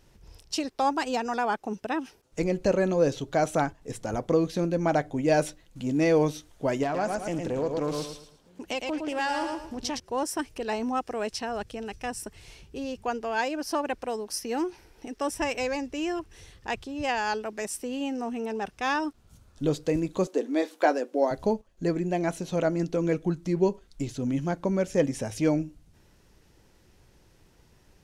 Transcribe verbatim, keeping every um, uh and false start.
Chil toma y ya no la va a comprar. En el terreno de su casa está la producción de maracuyás, guineos, guayabas, entre otros. He cultivado muchas cosas que las hemos aprovechado aquí en la casa. Y cuando hay sobreproducción, entonces he vendido aquí a los vecinos en el mercado. Los técnicos del MEFCA de Boaco le brindan asesoramiento en el cultivo y su misma comercialización.